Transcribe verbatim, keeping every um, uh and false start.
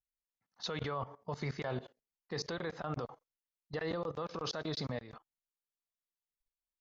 soy yo, oficial, que estoy rezando. ya llevo dos rosarios y medio.